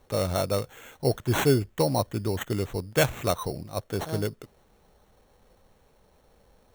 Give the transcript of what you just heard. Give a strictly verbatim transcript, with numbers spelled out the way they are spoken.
det här. Där, och dessutom att du då skulle få deflation, att det skulle